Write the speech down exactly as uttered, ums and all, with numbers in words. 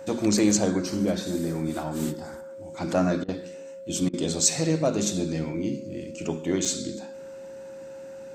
공생의 사역을 준비하시는 내용이 나옵니다. 뭐 간단하게 예수님께서 세례 받으시는 내용이 기록되어 있습니다.